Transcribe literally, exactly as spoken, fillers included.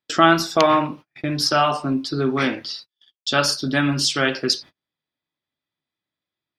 transform himself into the wind, just to demonstrate his